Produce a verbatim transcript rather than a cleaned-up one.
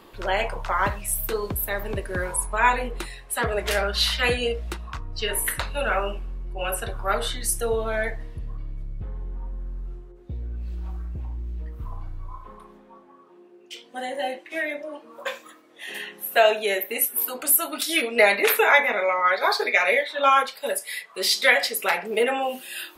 black bodysuit, serving the girl's body, serving the girl's shape, just, you know, going to the grocery store. What is that? Period, boo. So yes, this is super, super cute. Now this one I got a large. I should have got an extra large because the stretch is like minimum.